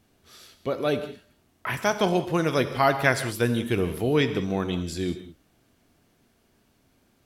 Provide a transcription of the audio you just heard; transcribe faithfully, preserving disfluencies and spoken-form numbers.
But like, I thought the whole point of like podcasts was then you could avoid the morning zoo.